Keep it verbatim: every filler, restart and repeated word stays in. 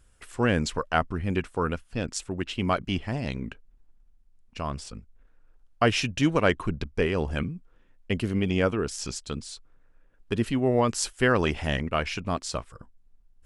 friends were apprehended for an offense for which he might be hanged. Johnson. I should do what I could to bail him, and give him any other assistance, but if he were once fairly hanged, I should not suffer.